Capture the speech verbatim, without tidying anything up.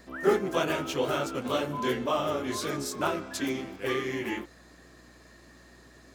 Prudent Financial has been lending money since nineteen eighty.